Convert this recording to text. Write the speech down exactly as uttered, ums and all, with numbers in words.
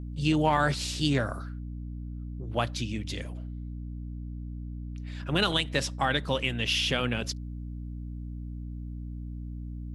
You are here. What do you do? I'm going to link this article in the show notes.